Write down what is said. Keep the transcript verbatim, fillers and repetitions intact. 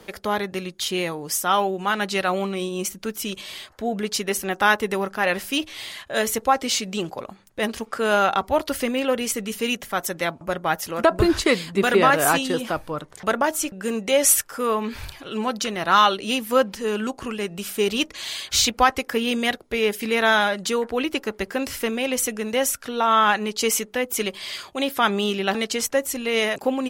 Rectoare de liceu sau managera unei instituții publice de sănătate, de oricare ar fi, se poate și dincolo. Pentru că aportul femeilor este diferit față de a bărbaților. Dar prin ce diferă bărbații, acest aport? Bărbații gândesc în mod general, ei văd lucrurile diferit și poate că ei merg pe filiera geopolitică, pe când femeile se gândesc la necesitățile unei familii, la necesitățile comunității